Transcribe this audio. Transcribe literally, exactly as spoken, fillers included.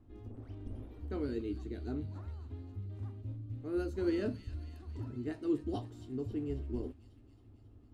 Don't really need to get them. Well, let's go here and get those blocks. Nothing is, well,